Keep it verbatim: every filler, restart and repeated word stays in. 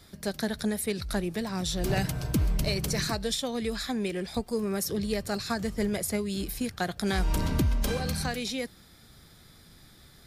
تقرقن في القريب العاجل. اتحاد الشغل يحمل الحكومة مسؤولية الحادث المأساوي في قرقنة. والخارجية